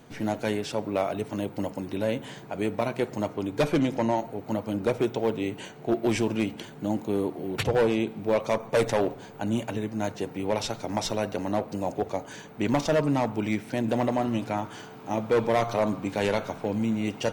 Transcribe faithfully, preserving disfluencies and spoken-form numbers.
Finaka ye sabula ale fana ye kunnafoni dila ye a bɛ baara kɛ kunnafoni gafe min kɔnɔ o kunnafoni gafe tɔgɔ de ko aujourd'hui donc o tɔgɔ ye Boubacar Payitaw ani ale de bɛna jɛ bi walasa ka masala jamana kunkanko kan bi masala bɛna boli fɛn damadamani min kan an bɛɛ bɔra kalan bi ka yira k'a fɔ min ye